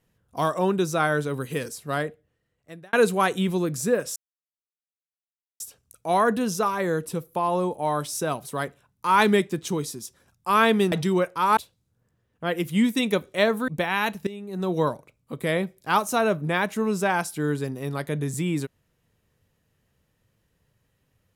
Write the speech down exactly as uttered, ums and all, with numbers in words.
our own desires over his, right? And that is why evil exists. Our desire to follow ourselves, right? I make the choices. I'm in, I do what I, right? If you think of every bad thing in the world, okay, outside of natural disasters and, and like a disease,